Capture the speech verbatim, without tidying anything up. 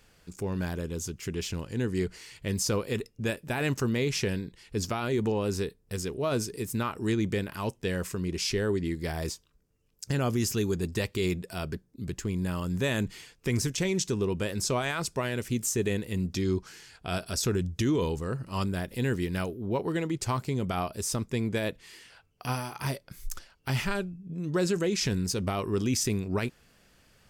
formatted as a traditional interview. And so it that that information, as valuable as it as it was, it's not really been out there for me to share with you guys. And obviously with a decade uh, be- between now and then, things have changed a little bit. And so I asked Brian if he'd sit in and do uh, a sort of do-over on that interview. Now, what we're going to be talking about is something that uh, I I had reservations about releasing right